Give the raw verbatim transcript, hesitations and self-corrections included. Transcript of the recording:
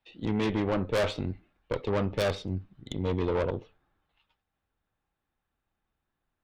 You may be one person, but to one person, you may be the world.